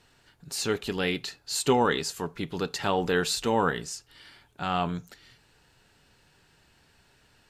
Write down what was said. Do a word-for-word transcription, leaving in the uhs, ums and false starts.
and circulate stories for people to tell their stories. Um,